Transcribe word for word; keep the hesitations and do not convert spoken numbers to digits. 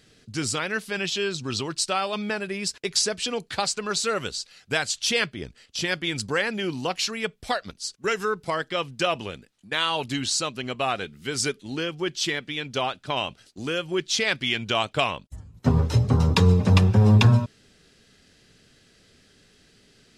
Designer finishes, resort-style amenities, exceptional customer service. That's Champion. Champion's brand new luxury apartments. River Park of Dublin. Now do something about it. Visit live with champion dot com. live with champion dot com.